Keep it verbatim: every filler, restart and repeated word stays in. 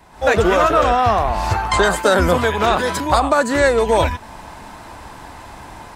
어, 좋아하잖아. 제 스타일로. 반바지에 요거.